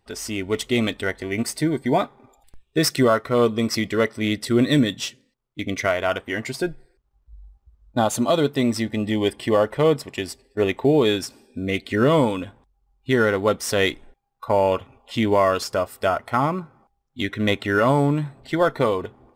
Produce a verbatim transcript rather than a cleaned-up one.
to see which game it directly links to if you want. This Q R code links you directly to an image. You can try it out if you're interested. Now, some other things you can do with Q R codes, which is really cool, is make your own. Here at a website called Q R stuff dot com, you can make your own Q R code.